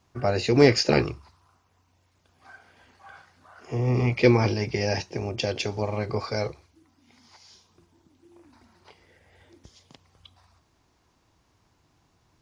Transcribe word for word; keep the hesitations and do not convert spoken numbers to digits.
Me pareció muy extraño. Eh, ¿Qué más le queda a este muchacho por recoger?